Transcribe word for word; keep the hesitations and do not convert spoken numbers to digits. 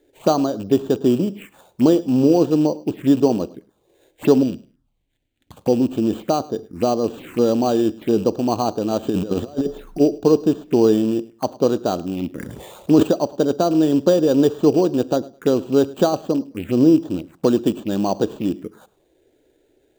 саме десяти річ ми можемо усвідомити, чому Сполучені Штати зараз мають допомагати нашій державі у протистоянні авторитарній імперії. Тому що авторитарна імперія не сьогодні, так з часом зникне з політичної мапи світу.